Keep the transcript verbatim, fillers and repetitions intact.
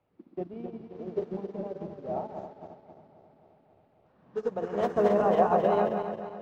Jadi untuk masalah dia itu sebenarnya selera ya, ada yang